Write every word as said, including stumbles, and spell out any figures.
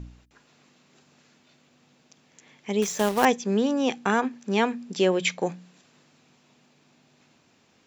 рисовать мини ам ням девочку